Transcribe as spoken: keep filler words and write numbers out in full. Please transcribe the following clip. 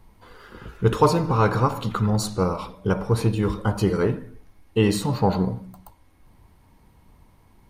Le troisième paragraphe, qui commence par « la procédure intégrée », est sans changement.